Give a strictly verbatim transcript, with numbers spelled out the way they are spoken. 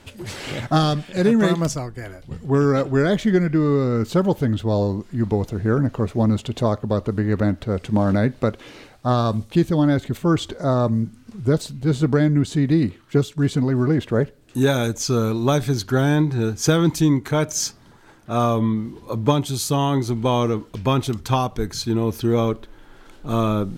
Um, at any rate, I promise I'll get it. We're uh, we're actually going to do uh, several things while you both are here, and of course, one is to talk about the big event uh, tomorrow night. But um, Keith, I want to ask you first. Um, that's this is a brand new C D, just recently released, right? Yeah, it's uh, Life is Grand. Uh, Seventeen cuts, um, a bunch of songs about a, a bunch of topics, you know, throughout uh,